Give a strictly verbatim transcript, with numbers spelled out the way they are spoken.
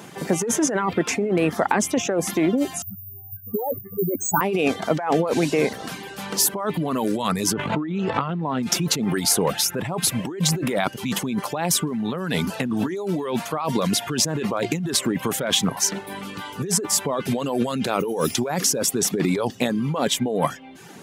because this is an opportunity for us to show students what is exciting about what we do. Spark one oh one is a free online teaching resource that helps bridge the gap between classroom learning and real-world problems presented by industry professionals. Visit spark one oh one dot org to access this video and much more.